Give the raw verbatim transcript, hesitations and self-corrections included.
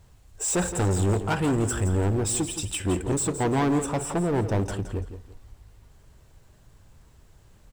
Certains ions arylnitrénium substitués ont cependant un état fondamental triplet.